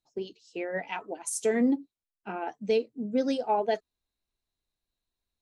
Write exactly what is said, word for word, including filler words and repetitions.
complete here at Western. Uh, they really all that